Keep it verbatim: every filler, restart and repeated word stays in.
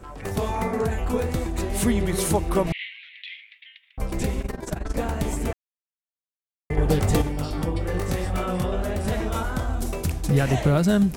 Freebies vollkommen. Ja, die Börse,